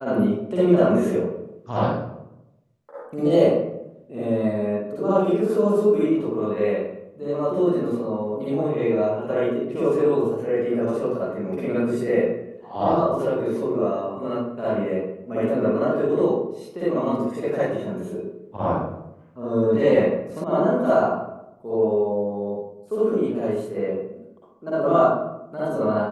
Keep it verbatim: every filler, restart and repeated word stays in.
に行ってみたんですよ。はい。で、えー、っとまあ結局そこはすごくいいところで、でまあ、当時のその日本兵が働いて強制労働させられていた場所とかっていうのを見学して、はい、まあ、おそらく祖父がこの辺りで、まあ、いたんだろうなということを知って、まあ、満足して帰ってきたんです。はい、で、そのまあなんかこう祖父に対してなんかまあなんつうのかな、